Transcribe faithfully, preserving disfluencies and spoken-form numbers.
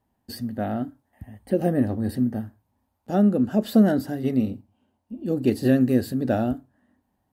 있습니다. 첫 화면에 가보겠습니다. 방금 합성한 사진이 여기에 저장되었습니다.